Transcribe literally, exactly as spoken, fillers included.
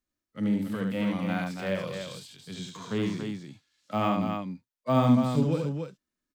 I mean, for a game on that scale, it's just, it's just crazy. Um, um, um, so what, what